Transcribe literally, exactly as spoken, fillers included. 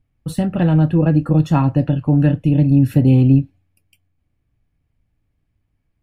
sempre la natura di crociate per convertire gli infedeli.